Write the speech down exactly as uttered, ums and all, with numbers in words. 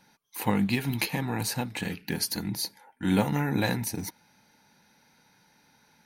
For a given camera subject distance, longer lenses